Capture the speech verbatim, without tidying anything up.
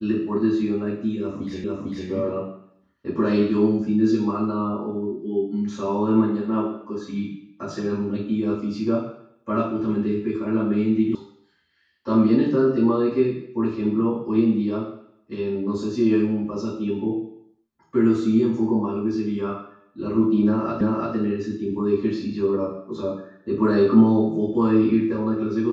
el deporte ha sido una actividad física física, ¿verdad? Eh, por ahí yo un fin de semana o, o un sábado de mañana busco así hacer alguna actividad física para justamente despejar la mente y también está el tema de que, por ejemplo, hoy en día, eh, no sé si hay un pasatiempo, pero sí enfoco más lo que sería la rutina a, a tener ese tiempo de ejercicio, ¿verdad? O sea, de por ahí como vos podés irte a una clase